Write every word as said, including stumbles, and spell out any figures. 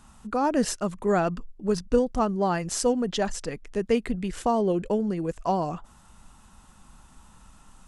Goddess of Grub was built on lines so majestic that they could be followed only with awe.